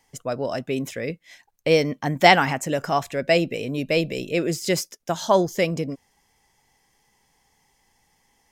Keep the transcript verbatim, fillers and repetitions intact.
by what I'd been through. In, and then I had to look after a baby, a new baby. It was just, the whole thing didn't.